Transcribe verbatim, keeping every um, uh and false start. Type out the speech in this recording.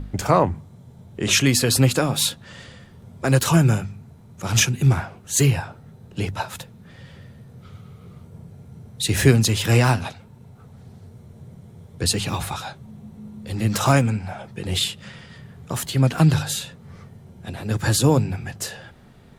Ein Traum? Ich schließe es nicht aus. Meine Träume waren schon immer sehr lebhaft. Sie fühlen sich real an. Bis ich aufwache. In den Träumen bin ich oft jemand anderes. Eine andere Person mit